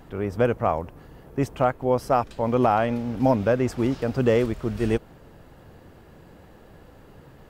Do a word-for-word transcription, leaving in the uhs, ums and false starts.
is very proud. This truck was up on the line Monday this week, and today we could deliver.